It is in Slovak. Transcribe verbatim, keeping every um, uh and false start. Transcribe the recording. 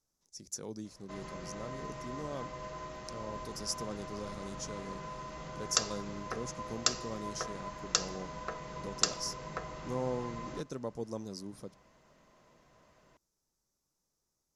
si chce oddychnúť niekam s nami. No a to cestovanie do zahraničia je predsa len trošku komplikovanejšie, ako bolo doteraz. No, netreba podľa mňa zúfať.